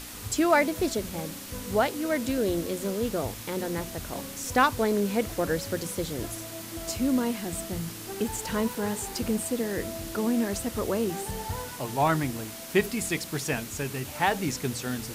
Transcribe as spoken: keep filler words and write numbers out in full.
To our division head, what you are doing is illegal and unethical. Stop blaming headquarters for decisions. To my husband, it's time for us to consider going our separate ways. Alarmingly, fifty-six percent said they'd had these concerns